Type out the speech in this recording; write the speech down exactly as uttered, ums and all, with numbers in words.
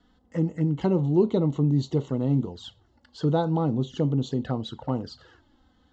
and, and kind of look at them from these different angles. So with that in mind, let's jump into Saint Thomas Aquinas.